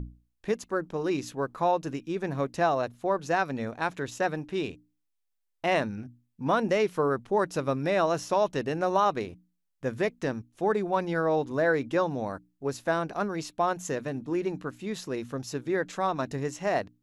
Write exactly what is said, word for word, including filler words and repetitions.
Pittsburgh police were called to the Even Hotel at Forbes Avenue after seven p m Monday for reports of a male assaulted in the lobby. The victim, forty-one-year-old Larry Gilmore, was found unresponsive and bleeding profusely from severe trauma to his head,